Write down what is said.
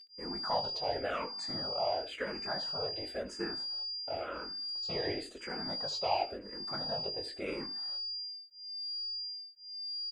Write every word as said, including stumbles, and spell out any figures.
and we called a timeout to uh, strategize for a defensive uh, series to try to make a stop and, and put an end to this game.